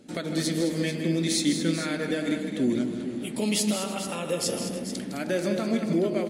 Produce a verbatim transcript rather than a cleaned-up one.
para o desenvolvimento do município na área de agricultura. E como está a adesão? A adesão está muito boa.